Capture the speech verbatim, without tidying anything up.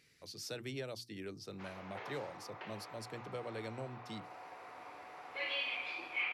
alltså servera styrelsen med material. Så att man, man ska inte behöva lägga någon tid